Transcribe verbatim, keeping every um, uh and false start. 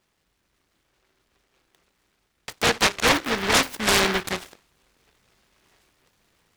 кто такой илья смоликов?